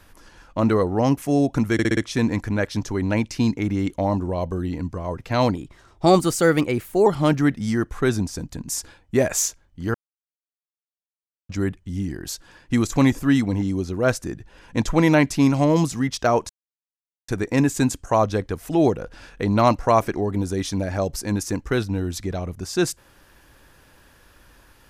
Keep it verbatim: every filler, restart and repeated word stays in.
under a wrongful conviction in connection to a nineteen eighty-eight armed robbery in Broward County. Holmes was serving a four hundred year prison sentence. Yes, four hundred years. He was twenty-three when he was arrested. In twenty nineteen, Holmes reached out to the Innocence Project of Florida, a nonprofit organization that helps innocent prisoners get out of the system.